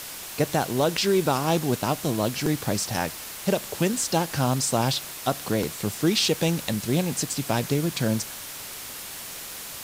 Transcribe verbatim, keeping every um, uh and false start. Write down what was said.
Get that luxury vibe without the luxury price tag. Hit up quince.com slash upgrade for free shipping and three sixty-five day returns.